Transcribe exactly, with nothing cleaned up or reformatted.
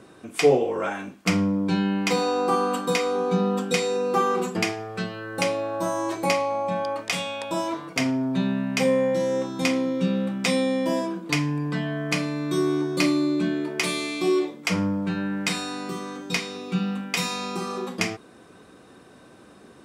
four and